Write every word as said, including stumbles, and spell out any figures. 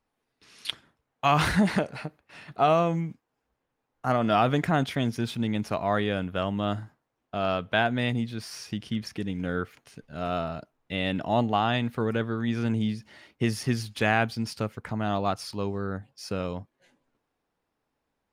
Uh, um, I don't know. I've been kind of transitioning into Arya and Velma. Uh, Batman, he just he keeps getting nerfed. Uh, and online for whatever reason, he's his his jabs and stuff are coming out a lot slower. So